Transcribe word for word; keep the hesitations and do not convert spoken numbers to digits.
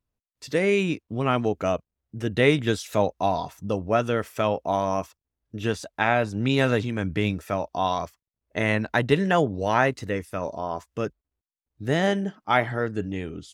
Today, when I woke up, the day just felt off. The weather felt off, just as me as a human being felt off. And I didn't know why today felt off, but then I heard the news.